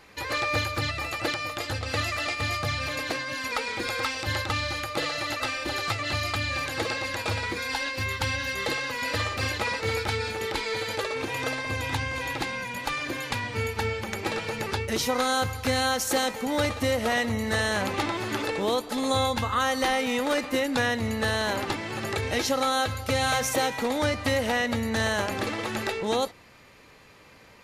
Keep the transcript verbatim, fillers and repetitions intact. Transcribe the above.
اشرب كاسك وتهنى واطلب علي وتمنى. اشرب كاسك وتهنى